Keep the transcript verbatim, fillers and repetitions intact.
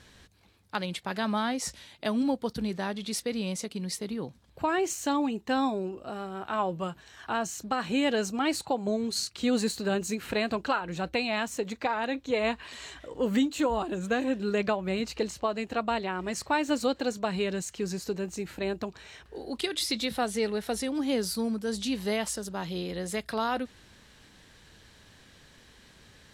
Além de pagar mais, é uma oportunidade de experiência aqui no exterior. Quais são, então, uh, Alba, as barreiras mais comuns que os estudantes enfrentam? Claro, já tem essa de cara, que é o vinte horas, né, legalmente, que eles podem trabalhar. Mas quais as outras barreiras que os estudantes enfrentam? O que eu decidi fazê-lo é fazer um resumo das diversas barreiras. É claro